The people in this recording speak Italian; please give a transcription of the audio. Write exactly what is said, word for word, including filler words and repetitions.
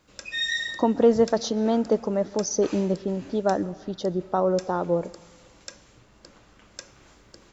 Comprese facilmente come fosse in definitiva l'ufficio di Paolo Tabor.